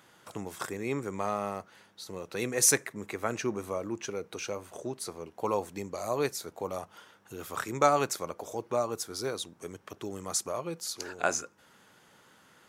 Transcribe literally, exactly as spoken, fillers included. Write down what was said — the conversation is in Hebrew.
אנחנו מבחינים ומה, זאת אומרת, האם עסק מכיוון שהוא בבעלות של התושב חוץ, אבל כל העובדים בארץ וכל הרווחים בארץ והלקוחות בארץ וזה, אז הוא באמת פטור ממס בארץ? אז